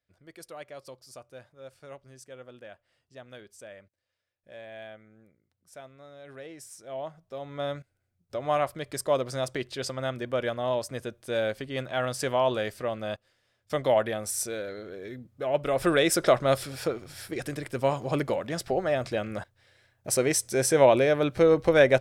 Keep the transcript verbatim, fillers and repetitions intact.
Mycket strikeouts också, så att det, förhoppningsvis ska det väl det jämna ut sig. Eh, sen Rays, ja, de, de har haft mycket skador på sina pitchers som jag nämnde i början av avsnittet. Eh, fick in Aaron Civale från, eh, från Guardians. Eh, ja, bra för Rays såklart, men jag f- f- vet inte riktigt vad, vad håller Guardians på med egentligen. Alltså visst, Civale är väl på, på väg att